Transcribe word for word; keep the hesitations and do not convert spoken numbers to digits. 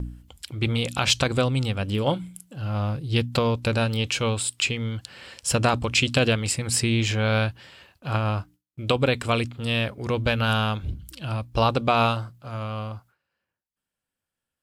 by mi až tak veľmi nevadilo. Je to teda niečo, s čím sa dá počítať a myslím si, že dobre kvalitne urobená platba